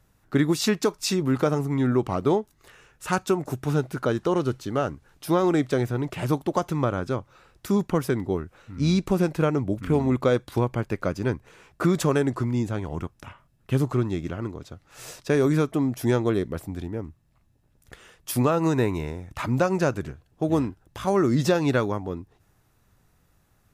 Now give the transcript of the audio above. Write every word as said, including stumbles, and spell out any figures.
그리고 실적치 물가 상승률로 봐도 사 점 구 퍼센트까지 떨어졌지만 중앙은행 입장에서는 계속 똑같은 말 하죠. 이 퍼센트 골, 음. 이 퍼센트라는 목표 음. 물가에 부합할 때까지는 그 전에는 금리 인상이 어렵다. 계속 그런 얘기를 하는 거죠. 제가 여기서 좀 중요한 걸 말씀드리면 중앙은행의 담당자들을 혹은 네. 파월 의장이라고 한번